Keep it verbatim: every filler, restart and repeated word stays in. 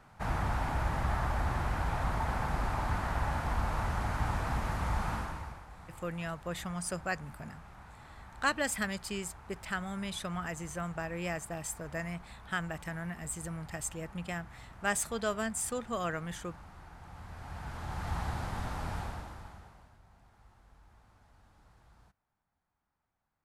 کالیفرنیا با شما صحبت میکنم. قبل از همه چیز به تمام شما عزیزان برای از دست دادن هموطنان عزیزمون تسلیت میگم و از خداوند صلح و آرامش رو